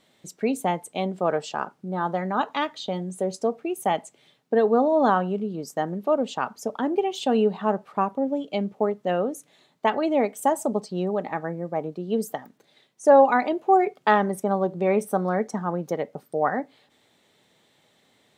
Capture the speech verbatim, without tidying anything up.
is presets in Photoshop. Now they're not actions, they're still presets, but it will allow you to use them in Photoshop. So I'm going to show you how to properly import those. That way they're accessible to you whenever you're ready to use them. So our import um, is going to look very similar to how we did it before.